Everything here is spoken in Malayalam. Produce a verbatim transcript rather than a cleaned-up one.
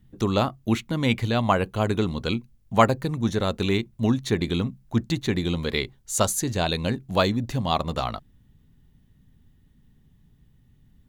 ത്തുള്ള ഉഷ്ണമേഖലാ മഴക്കാടുകൾ മുതൽ വടക്കൻ ഗുജറാത്തിലെ മുൾചെടികളും കുറ്റിച്ചെടികളും വരെ സസ്യജാലങ്ങൾ വൈവിധ്യമാർന്നതാണ്.